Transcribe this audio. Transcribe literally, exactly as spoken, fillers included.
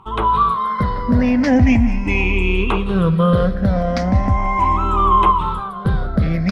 നിനവിന്നീനമാകാം